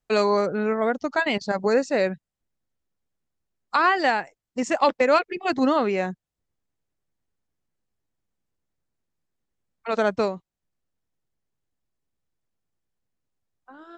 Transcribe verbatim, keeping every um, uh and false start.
Lo- Roberto Canesa, puede ser. ¡Hala! Dice, operó al primo de tu novia. Lo trató.